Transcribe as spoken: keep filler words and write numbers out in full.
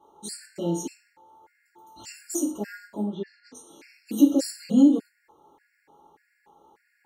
Esse como Jesus fica rindo